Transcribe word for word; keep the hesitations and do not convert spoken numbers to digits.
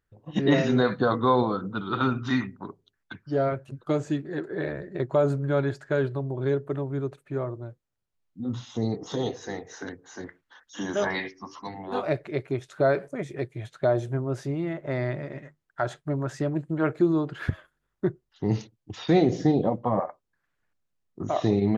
Yeah, Esse não é yeah. o pior gol, de- tipo. Yeah, tipo, consigo, é, é, é quase melhor este gajo não morrer para não vir outro pior, né? Sim, sim, sim, sim, sim. Se Não, fizer isto, o segundo não, melhor. é, que- é que este gajo, pois, é que este gajo mesmo assim é, é- acho que mesmo assim é muito melhor que os outros. Sim, sim, sim, opá. Ah, Sim,